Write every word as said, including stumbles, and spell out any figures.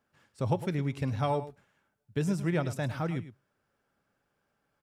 So hopefully we can help business really understand how do you